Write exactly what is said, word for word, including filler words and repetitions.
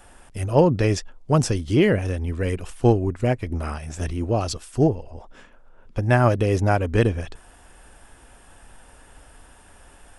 In old days, once a year at any rate, a fool would recognize that he was a fool. But nowadays, not a bit of it.